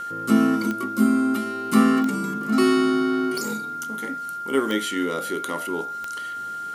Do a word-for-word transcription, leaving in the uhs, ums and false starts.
Okay, whatever makes you uh, feel comfortable.